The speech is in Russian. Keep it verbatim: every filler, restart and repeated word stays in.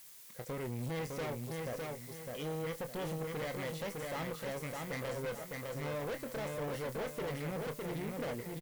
который нельзя упускать. И это тоже популярная часть самых разных систем развода. Но в этот раз уже брокеры немного переиграли.